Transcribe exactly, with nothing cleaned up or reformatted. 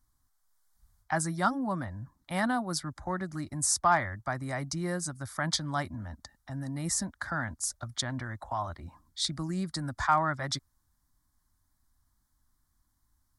As a young woman, Anna was reportedly inspired by the ideas of the French Enlightenment and the nascent currents of gender equality. She believed in the power of education